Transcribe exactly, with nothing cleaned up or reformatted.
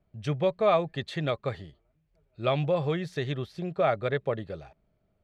ଯୁବକ ଆଉ କିଛି ନ କହି, ଲମ୍ବ ହୋଇ ସେହି ଋଷିଙ୍କ ଆଗରେ ପଡ଼ିଗଲା ।